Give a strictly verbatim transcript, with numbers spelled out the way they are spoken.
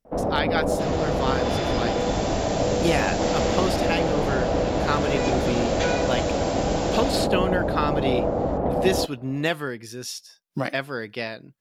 I got similar vibes of like, yeah, a post-Hangover comedy movie, like post-stoner comedy. This would never exist right. ever again.